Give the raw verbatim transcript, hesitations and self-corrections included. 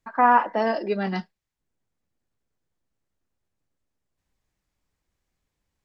Kakak, te- gimana?